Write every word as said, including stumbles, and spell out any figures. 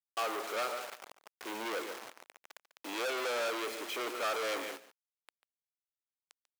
a lucrat prin el. El este cel care